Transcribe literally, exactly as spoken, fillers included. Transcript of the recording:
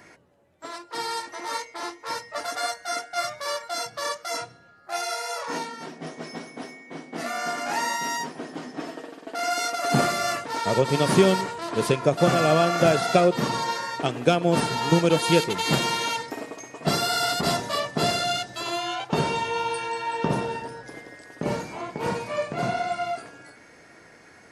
A continuación, desencajona la banda Scout Angamos número siete.